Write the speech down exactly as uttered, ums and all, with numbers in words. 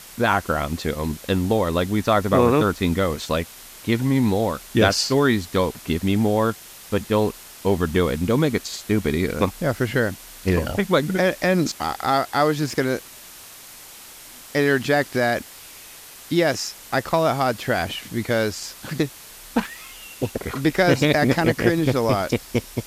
background to them and lore, like we talked about mm-hmm. with thirteen Ghosts. Like, give me more. Yes. That story's dope. Give me more, but don't overdo it, and don't make it stupid either. Yeah, for sure. Yeah. Like, and, and I, I was just gonna interject that. Yes, I call it hot trash because because I kind of cringed a lot.